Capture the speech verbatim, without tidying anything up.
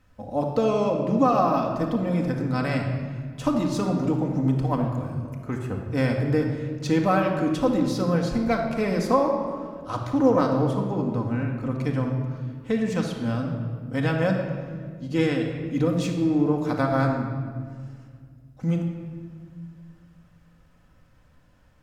어떤 누가 대통령이 되든 간에 첫 일성은 무조건 국민 통합일 거예요. 그렇죠. 예, 근데 제발 그 첫 일성을 생각해서 앞으로라도 선거운동을 그렇게 좀 해주셨으면, 왜냐면 이게 이런 식으로 가다간 국민